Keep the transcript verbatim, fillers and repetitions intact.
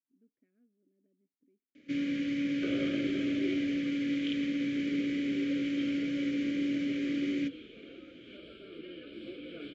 do caso, né, da destruição.